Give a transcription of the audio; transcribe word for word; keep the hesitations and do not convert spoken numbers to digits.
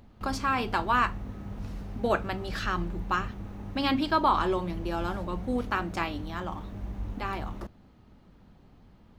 ก็ใช่แต่ว่าบทมันมีคำถูกปะไม่งั้นพี่ก็บอกอารมณ์อย่างเดียวแล้วหนูก็พูดตามใจอย่างเงี้ยหรอได้หรอ